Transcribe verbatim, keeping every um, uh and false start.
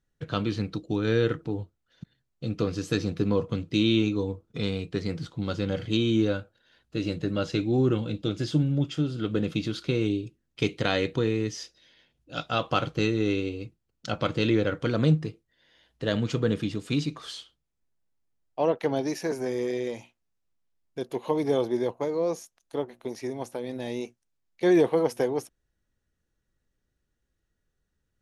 cambios en tu cuerpo, entonces te sientes mejor contigo, eh, te sientes con más energía, te sientes más seguro. Entonces son muchos los beneficios que, que trae, pues, a- aparte de, aparte de liberar pues la mente, trae muchos beneficios físicos. Ahora que me dices de, de tu hobby de los videojuegos, creo que coincidimos también ahí. ¿Qué videojuegos te gustan?